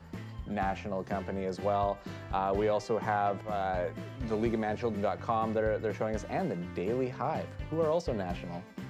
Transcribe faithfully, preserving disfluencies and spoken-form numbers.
national company as well. Uh, we also have uh, the league of man children dot com that are, they're showing us, and the Daily Hive, who are also national.